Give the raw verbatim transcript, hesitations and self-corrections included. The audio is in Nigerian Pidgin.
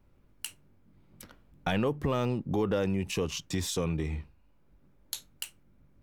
I no plan go dat new church dis Sunday.